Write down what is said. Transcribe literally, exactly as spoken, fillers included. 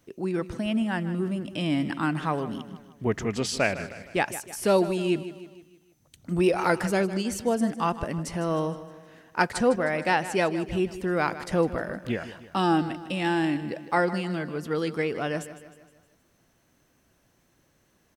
we were planning on moving in on Halloween. Which was a Saturday. Yes. So we, we are, because our lease wasn't up until October, I guess. Yeah, we paid through October. Yeah. Um, and our landlord was really great, let us